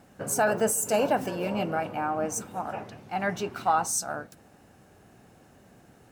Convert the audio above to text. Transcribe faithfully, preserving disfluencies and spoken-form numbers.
So the state of the union right now is hard. Energy costs are